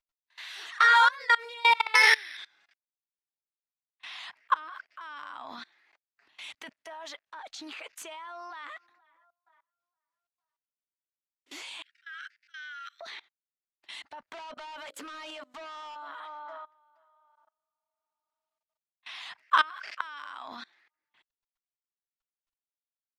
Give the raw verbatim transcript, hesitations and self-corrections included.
A on na mě. Ау. Ты тоже очень хотела. Попробовать моего. Ау.